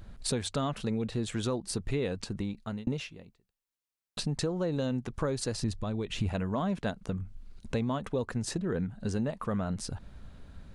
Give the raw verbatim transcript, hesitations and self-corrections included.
So startling would his results appear to the uninitiated. But until they learned the processes by which he had arrived at them, they might well consider him as a necromancer.